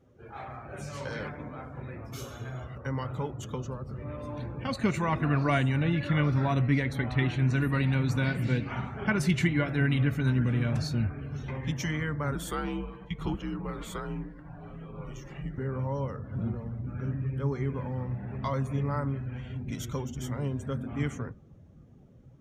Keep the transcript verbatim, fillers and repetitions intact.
And my coach, Coach Rocker. How's Coach Rocker been riding you? I know you came in with a lot of big expectations. Everybody knows that, but how does he treat you out there any different than anybody else? And he treats everybody the same. He coaches everybody the same. He's he very hard, you know. That way every um, all his D linemen gets coached the same. It's nothing different.